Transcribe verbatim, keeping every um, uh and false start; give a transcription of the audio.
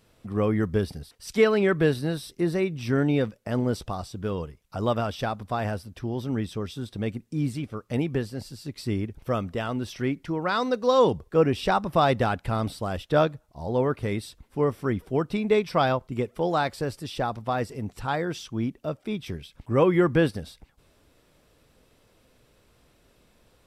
grow your business. Scaling your business is a journey of endless possibility. I love how Shopify has the tools and resources to make it easy for any business to succeed, from down the street to around the globe. Go to shopify.com slash Doug, all lowercase, for a free fourteen-day trial to get full access to Shopify's entire suite of features. Grow your business.